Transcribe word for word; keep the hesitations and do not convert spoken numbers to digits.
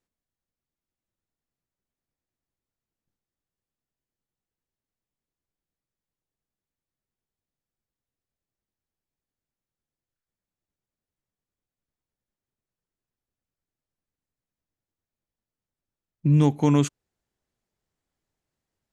No conozco.